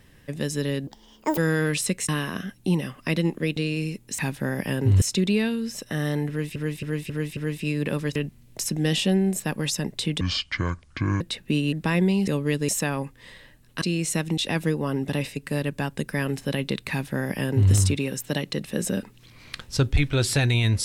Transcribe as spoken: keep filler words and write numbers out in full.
I visited over six, uh, you know, I didn't really cover and mm. the studios and review, review, review, review, reviewed over the submissions that were sent to Distracted to be by me. Feel really so. D seven everyone, but I feel good about the ground that I did cover and mm. the studios that I did visit. So people are sending in